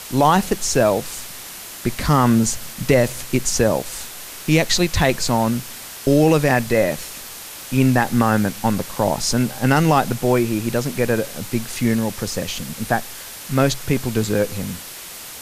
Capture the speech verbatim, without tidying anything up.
life itself becomes death itself. He actually takes on all of our death in that moment on the cross. And, and unlike the boy here, he doesn't get a, a big funeral procession. In fact, most people desert him.